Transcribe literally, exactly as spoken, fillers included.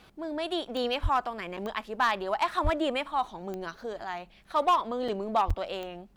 มึงไม่ดีดีไม่พอตรงไหนเนี่ยมึงอธิบายดีว่าไอ้คำว่าดีไม่พอของมึงอะคืออะไรเขาบอกมึงหรือมึงบอกตัวเอง